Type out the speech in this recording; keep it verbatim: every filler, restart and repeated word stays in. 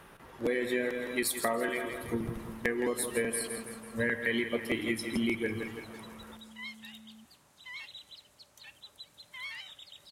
Voyager is traveling through Devor space, where telepathy is illegal.